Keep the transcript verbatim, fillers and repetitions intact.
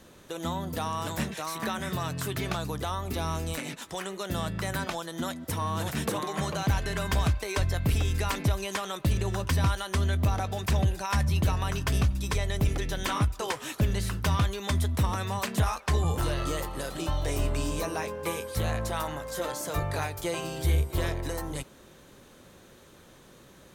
농담 시간을 맞추지 말고 당장에 보는 건 어때 난 원해 너의 턴 전부 못 알아들어 어때 어차피 감정에 너는 필요 없잖아 눈을 바라본 통하지 가만히 있기에는 힘들잖아 또 근데 시간이 멈춰 time out 자꾸 Yeah lovely baby I like that yeah 잘 맞춰서 갈게 이제 yeah